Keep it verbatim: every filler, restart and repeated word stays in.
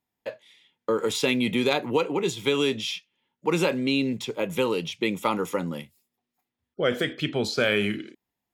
or, or saying you do that. What what is Village? What does that mean to, at Village being founder friendly? Well, I think people say